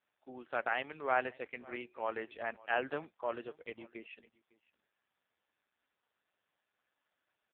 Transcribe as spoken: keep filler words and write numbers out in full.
schools are Diamond Valley Secondary College and Eldham College of Education.